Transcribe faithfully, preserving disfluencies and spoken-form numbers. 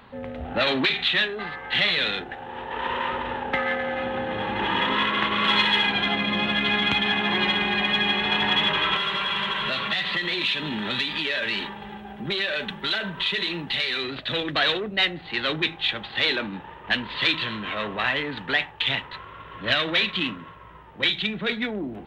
The Witch's Tale. The fascination of the eerie, weird, blood-chilling tales told by old Nancy, the witch of Salem, and Satan, her wise black cat. They're waiting, waiting for you.